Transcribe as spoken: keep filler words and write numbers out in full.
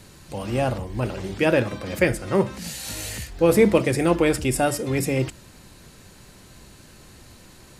podía, bueno, limpiar el orbe de defensa, ¿no? Pues sí, porque si no, pues quizás hubiese hecho